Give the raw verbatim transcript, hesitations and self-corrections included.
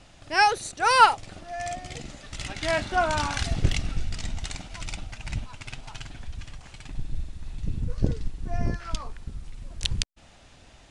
Now stop! I can't stop!